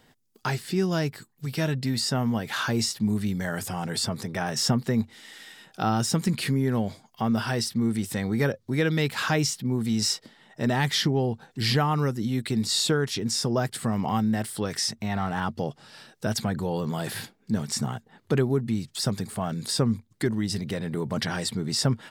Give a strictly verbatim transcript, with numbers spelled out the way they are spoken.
I feel like we got to do some like heist movie marathon or something, guys. Something, uh, something communal on the heist movie thing. We got to we got to make heist movies an actual genre that you can search and select from on Netflix and on Apple. That's my goal in life. No, it's not. But it would be something fun, some good reason to get into a bunch of heist movies, some